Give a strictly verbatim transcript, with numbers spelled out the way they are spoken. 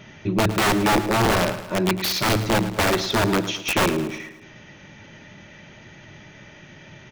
Within me awe and excited by so much change.